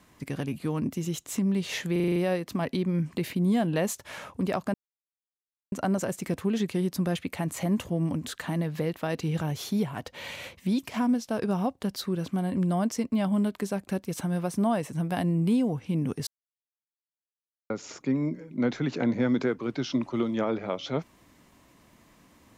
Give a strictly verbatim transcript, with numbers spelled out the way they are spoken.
Die Religion, die sich ziemlich schwer jetzt mal eben definieren lässt und ja auch ganz anders als die katholische Kirche zum Beispiel kein Zentrum und keine weltweite Hierarchie hat. Wie kam es da überhaupt dazu, dass man dann im neunzehnten Jahrhundert gesagt hat, jetzt haben wir was Neues, jetzt haben wir einen Neo-Hinduismus? Das ging natürlich einher mit der britischen Kolonialherrschaft.